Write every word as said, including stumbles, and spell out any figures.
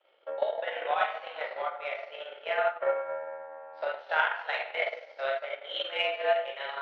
Open voicing is what we are seeing here. So it starts like this. So it's an E major in a